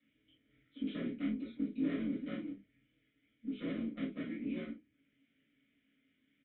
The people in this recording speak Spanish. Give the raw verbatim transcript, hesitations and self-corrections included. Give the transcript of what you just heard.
Sus habitantes cultivaron el grano, usaron alfarería